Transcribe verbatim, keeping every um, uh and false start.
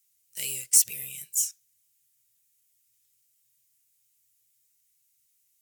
that you experience.